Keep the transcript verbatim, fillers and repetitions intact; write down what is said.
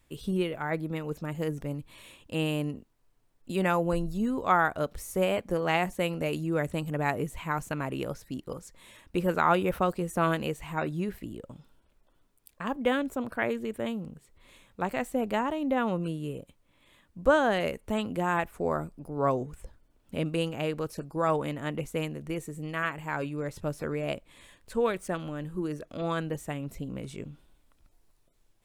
heated argument with my husband. And, you know, when you are upset, the last thing that you are thinking about is how somebody else feels, because all you're focused on is how you feel. I've done some crazy things. Like I said, God ain't done with me yet, but thank God for growth and being able to grow and understand that this is not how you are supposed to react towards someone who is on the same team as you.